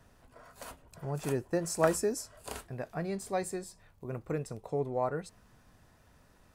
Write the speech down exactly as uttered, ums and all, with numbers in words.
I want you to thin slices, and the onion slices we're going to put in some cold water.